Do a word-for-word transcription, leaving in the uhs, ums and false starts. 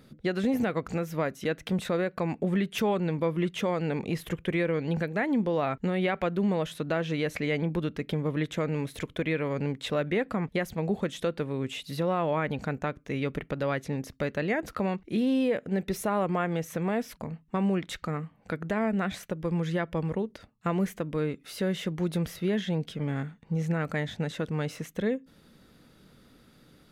Я даже не знаю, как назвать. Я таким человеком увлеченным, вовлеченным и структурированным никогда не была. Но я подумала, что даже если я не буду таким вовлеченным и структурированным человеком, я смогу хоть что-то выучить. Взяла у Ани контакты ее преподавательницы по итальянскому и написала маме смс-ку. Мамулечка, когда наши с тобой мужья помрут, а мы с тобой все еще будем свеженькими, не знаю, конечно, насчет моей сестры,